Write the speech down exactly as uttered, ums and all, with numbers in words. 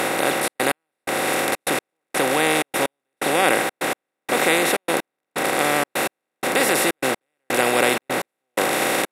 That's enough to the wind for the water. Okay, so uh, this is even better than what I did before.